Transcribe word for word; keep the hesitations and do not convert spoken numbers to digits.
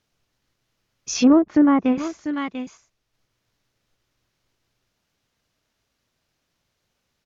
下妻です。下妻です。